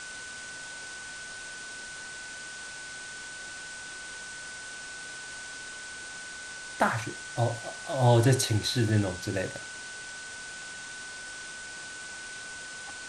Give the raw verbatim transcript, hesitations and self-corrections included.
大学哦哦，在寝室那种之类的。